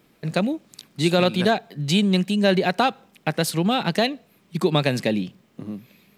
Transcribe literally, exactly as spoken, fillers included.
Dan kamu, jika kalau tidak, jin yang tinggal di atap atas rumah akan ikut makan sekali. Mm-hmm.